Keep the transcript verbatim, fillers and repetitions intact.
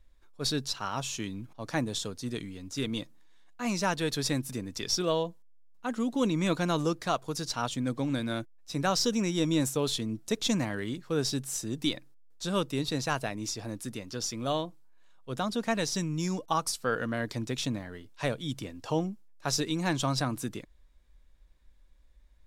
或是查询，好看你的手机的语言界面，按一下就会出现字典的解释咯。啊，如果你没有看到 look up 或是查询的功能呢，请到设定的页面搜寻 dictionary 或者是词典，之后点选下载你喜欢的字典就行咯。我当初开的是 New Oxford American Dictionary， 还有一点通，它是英汉双向字典。